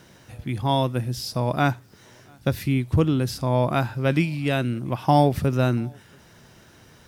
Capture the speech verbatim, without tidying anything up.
في هذه الساعة وفي كل ساعة وليا وحافظا